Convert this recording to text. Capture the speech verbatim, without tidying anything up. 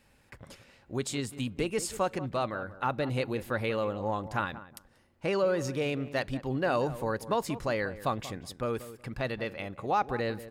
which is the biggest fucking bummer I've been hit with for Halo in a long time. Halo is a game that people know for its multiplayer functions, both competitive and cooperative,